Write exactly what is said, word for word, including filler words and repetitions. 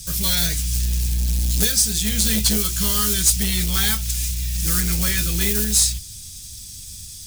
Flag. This is usually to a car that's being lapped. They're in the way of the leaders.